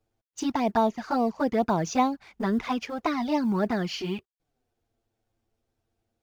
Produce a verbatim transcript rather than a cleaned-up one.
击败 B O S S 后获得宝箱，能开出大量魔导石。